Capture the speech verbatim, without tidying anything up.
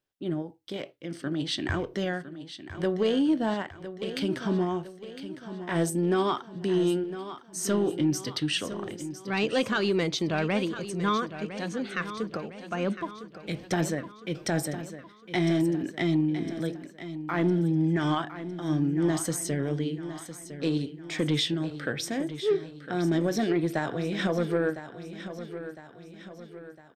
you know, get information out there. Information out the way that the way it can come off, it can come as not being so institutionalized, right? Like how you mentioned already, it's not. It doesn't have to go by a book. It doesn't. It doesn't. And and like I'm not um, necessarily a traditional person. Um, I wasn't raised that way. However, however, however.